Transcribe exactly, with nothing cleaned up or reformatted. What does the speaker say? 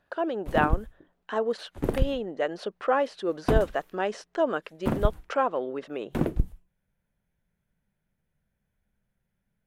Coming down, I was pained and surprised to observe that my stomach did not travel with me.